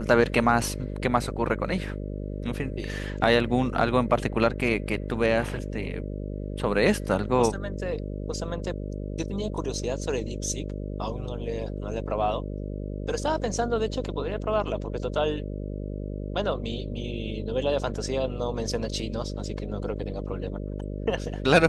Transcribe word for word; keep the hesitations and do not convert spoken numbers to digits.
falta ver qué más, qué más ocurre con ello. En fin, Sí. ¿hay algún algo en particular que, que tú veas este sobre esto? Algo. Justamente, justamente, yo tenía curiosidad sobre DeepSeek, aún no le, no la he probado, pero estaba pensando, de hecho, que podría probarla, porque total, bueno, mi, mi novela de fantasía no menciona chinos, así que no creo que tenga problema. Claro.